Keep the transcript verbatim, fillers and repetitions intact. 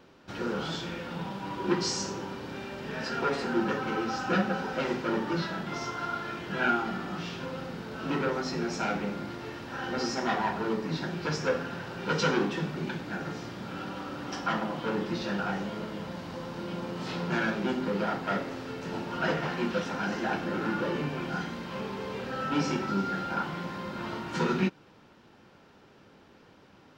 Which is supposed to be the case, not of any politicians, na hindi naman sinasabing masasama mga politician, just that that's the way it should be. Ang mga politician ay na nandito dapat ay pakita sa kanila at naibigay yung mga basic needs ng tao.